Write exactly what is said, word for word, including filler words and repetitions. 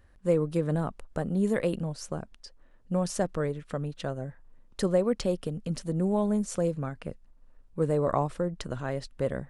They were given up, but neither ate nor slept, nor separated from each other, till they were taken into the New Orleans slave market, where they were offered to the highest bidder.